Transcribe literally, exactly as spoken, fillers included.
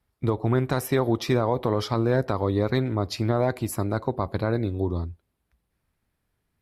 Dokumentazio gutxi dago Tolosaldea eta Goierrin matxinadak izandako paperaren inguruan.